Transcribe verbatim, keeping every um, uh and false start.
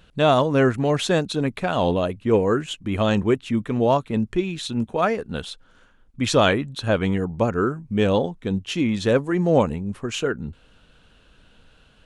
Now there's more sense in a cow like yours, behind which you can walk in peace and quietness, besides having your butter, milk, and cheese every morning for certain."